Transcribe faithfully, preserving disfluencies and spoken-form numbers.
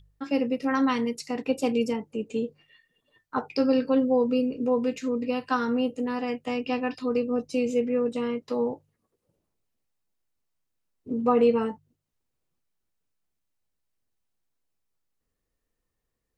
फिर भी थोड़ा मैनेज करके चली जाती थी। अब तो बिल्कुल वो भी वो भी छूट गया। काम ही इतना रहता है कि अगर थोड़ी बहुत चीजें भी हो जाए तो बड़ी बात।